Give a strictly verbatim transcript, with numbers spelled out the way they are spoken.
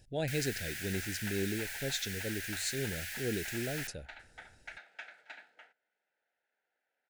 Why hesitate when it is merely a question of a little sooner or a little later?